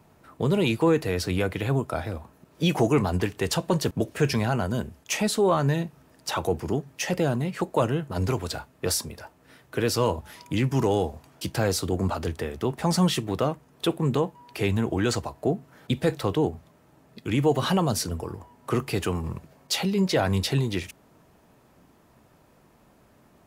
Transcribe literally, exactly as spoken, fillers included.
오늘은 이거에 대해서 이야기를 해볼까 해요. 이 곡을 만들 때 첫 번째 목표 중에 하나는 최소한의 작업으로 최대한의 효과를 만들어보자 였습니다. 그래서 일부러 기타에서 녹음 받을 때에도 평상시보다 조금 더 게인을 올려서 받고 이펙터도 리버브 하나만 쓰는 걸로, 그렇게 좀 챌린지 아닌 챌린지를